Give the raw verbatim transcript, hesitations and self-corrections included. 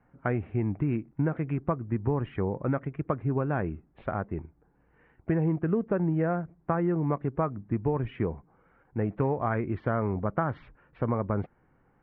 ay hindi nakikipagdiborsyo o nakikipaghiwalay sa atin. Pinahintulutan niya tayong makipagdiborsyo na ito ay isang batas sa mga bansa.